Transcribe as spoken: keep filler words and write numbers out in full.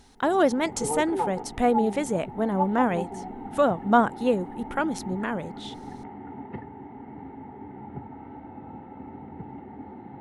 I always meant to send for her to pay me a visit when I were married. For, mark you, he promised me marriage.